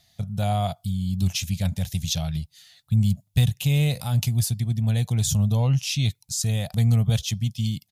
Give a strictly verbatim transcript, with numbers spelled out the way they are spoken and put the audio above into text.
i dolcificanti artificiali. Quindi perché anche questo tipo di molecole sono dolci e se vengono percepiti